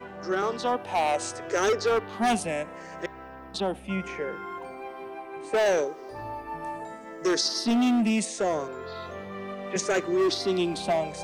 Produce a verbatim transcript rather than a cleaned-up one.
grounds our past, guides our present, and guides our future. So, they're singing these songs just like we're singing songs